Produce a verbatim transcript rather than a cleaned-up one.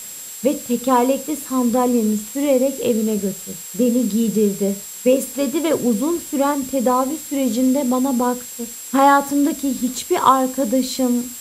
ve tekerlekli sandalyemi sürerek evine götürdü. Beni giydirdi, besledi ve uzun süren tedavi sürecinde bana baktı. Hayatımdaki hiçbir arkadaşım,